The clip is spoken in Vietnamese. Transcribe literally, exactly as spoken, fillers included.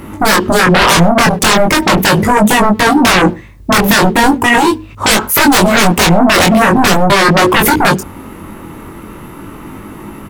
Ngược nhiều bộ ảnh bên trong các bệnh viện thu dung tuyến đầu, bệnh viện tuyến cuối hoặc với những hoàn cảnh bị ảnh hưởng nặng nề bởi Covid mười chín.